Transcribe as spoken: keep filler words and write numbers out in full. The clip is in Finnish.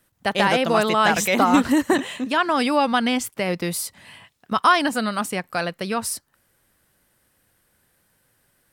Tätä ei voi laistaa. Jano, juoma, nesteytys. Mä aina sanon asiakkaille, että jos